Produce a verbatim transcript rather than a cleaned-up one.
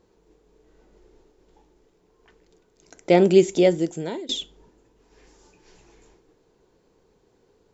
ты английский язык знаешь